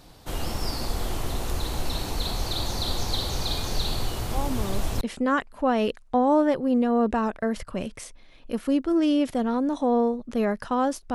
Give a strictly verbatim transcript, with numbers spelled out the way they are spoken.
Almost, if not quite, all that we know about earthquakes, if we believe that on the whole they are caused by